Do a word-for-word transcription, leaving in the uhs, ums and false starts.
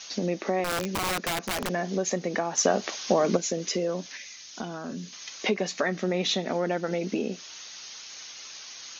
When we pray, we know God's not going to listen to gossip or listen to um, pick us for information or whatever it may be.